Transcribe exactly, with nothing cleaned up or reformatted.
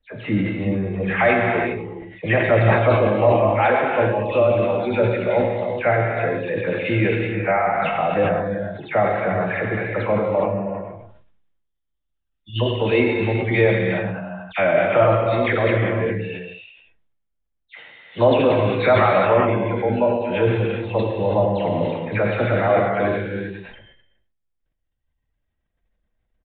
في حيث ان احنا بنحتفظ المرأة. عارف انت المنطقة اللي موجودة في العمق بتاعت التفكير بتاع شعبنا بتاعت لما تحب تفتكر المرأة. النقطة دي النقطة دي ممكن أقول لك نظرة المجتمع على الراجل اللي هم غير الاتصال والله. أنت هتسافر على مختلف